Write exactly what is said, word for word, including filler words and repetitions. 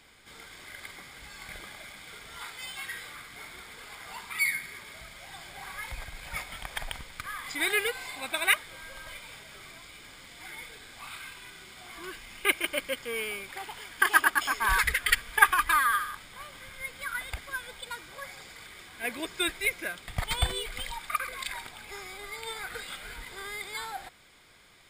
Tu veux Louloute? On va par là? Un gros saucisse?